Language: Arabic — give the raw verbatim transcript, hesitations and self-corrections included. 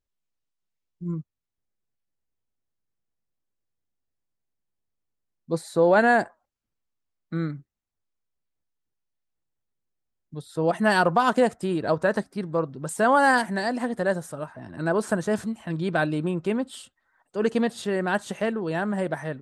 مم. بص هو انا مم. بص هو احنا اربعه كده كتير او ثلاثه كتير برضو، بس هو انا احنا اقل حاجه ثلاثه الصراحه يعني. انا بص انا شايف ان احنا نجيب على اليمين كيميتش. تقولي كيميتش ما عادش حلو يا عم، هيبقى حلو.